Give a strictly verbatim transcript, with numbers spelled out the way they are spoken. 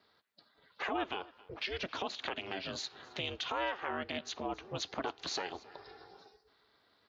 However, due to cost-cutting measures, the entire Harrogate squad was put up for sale.